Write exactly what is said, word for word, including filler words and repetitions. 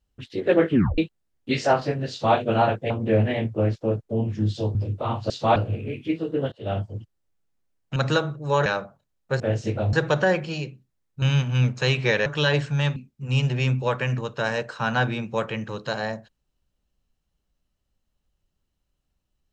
ठीक है, बट इस हिसाब से हमने स्मार्ट बना रखे हैं, हम जो है ना एम्प्लॉयज को फोन यूज होते हैं, काम स्मार्ट है चीजों के मैं खिलाफ हूँ। मतलब वो आप बस पैसे का मुझे पता है कि हम्म हम्म सही कह रहे हैं, लाइफ में नींद भी इम्पोर्टेंट होता है, खाना भी इम्पोर्टेंट होता है।